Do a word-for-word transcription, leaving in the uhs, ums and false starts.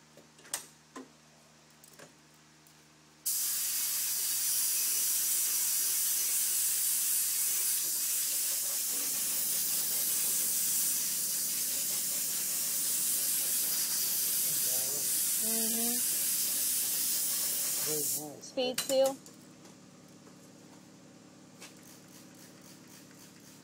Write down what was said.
Mm-hmm. Speed seal.